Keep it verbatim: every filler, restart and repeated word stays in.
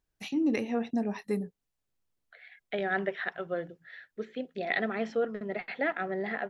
مستحيل نلاقيها واحنا لوحدنا. ايوه عندك حق برضه. بصي يعني انا معايا صور من رحله عملناها